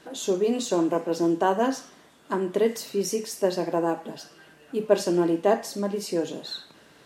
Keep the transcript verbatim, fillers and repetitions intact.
Sovint són representades amb trets físics desagradables i personalitats malicioses.